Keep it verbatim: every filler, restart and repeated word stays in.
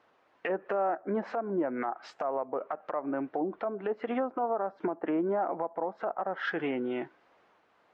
Это, несомненно, стало бы отправным пунктом для серьезного рассмотрения вопроса о расширении.